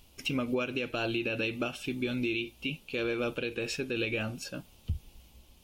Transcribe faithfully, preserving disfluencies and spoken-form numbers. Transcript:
L'ultima guardia pallida dai baffi biondi ritti, che aveva pretese ed eleganza.